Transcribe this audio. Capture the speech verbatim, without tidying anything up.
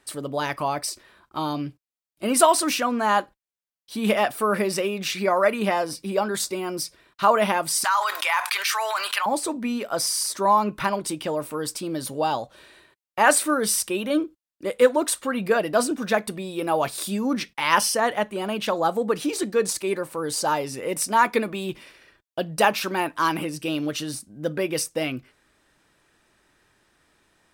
for the Blackhawks. Um, and he's also shown that he had, for his age, he already has, he understands how to have solid gap control, and he can also be a strong penalty killer for his team as well. As for his skating, it, it looks pretty good. It doesn't project to be, you know, a huge asset at the N H L level, but he's a good skater for his size. It's not going to be a detriment on his game, which is the biggest thing.